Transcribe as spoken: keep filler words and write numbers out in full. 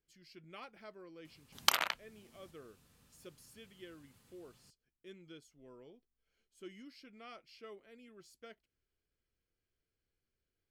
you should not have a relationship with any other subsidiary force in this world. So you should not show any respect